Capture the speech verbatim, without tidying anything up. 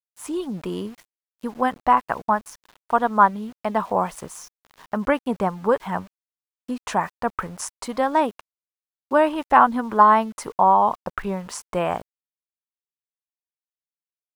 Seeing these, he went back at once for the money and the horses, and bringing them with him, he tracked the prince to the lake, where he found him lying to all appearance dead.